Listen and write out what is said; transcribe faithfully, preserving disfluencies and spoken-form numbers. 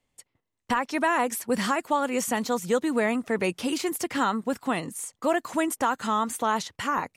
Pack your bags with high-quality essentials you'll be wearing for vacations to come with Quince. Go to quince.com slash pack